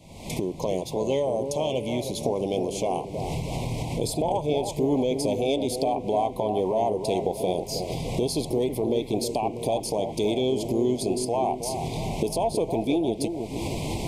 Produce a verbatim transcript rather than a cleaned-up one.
screw clamps. Well, there are a ton of uses for them in the shop. A small hand screw makes a handy stop block on your router table fence. This is great for making stop cuts like dados, grooves, and slots. It's also convenient to